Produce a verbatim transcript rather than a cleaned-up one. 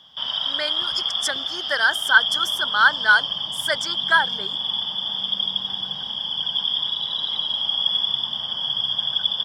ਮੈਨੂੰ ਇੱਕ ਚੰਗੀ ਤਰ੍ਹਾਂ ਸਾਜੋ ਸਮਾਨ ਨਾਲ ਸਜੇ ਘਰ ਲਈ